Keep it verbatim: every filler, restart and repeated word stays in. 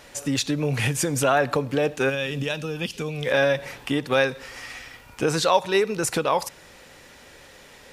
die Stimmung jetzt im Saal komplett äh, in die andere Richtung äh, geht, weil das ist auch Leben, das gehört auch